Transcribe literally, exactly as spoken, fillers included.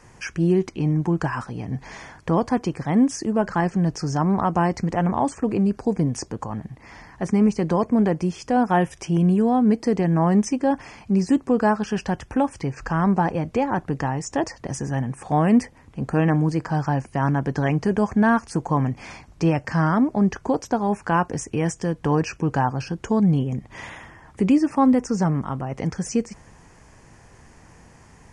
spielt in Bulgarien. Dort hat die grenzübergreifende Zusammenarbeit mit einem Ausflug in die Provinz begonnen. Als nämlich der Dortmunder Dichter Ralf Tenior Mitte der neunziger in die südbulgarische Stadt Plovdiv kam, war er derart begeistert, dass er seinen Freund, den Kölner Musiker Ralf Werner, bedrängte, doch nachzukommen. Der kam und kurz darauf gab es erste deutsch-bulgarische Tourneen. Für diese Form der Zusammenarbeit interessiert sich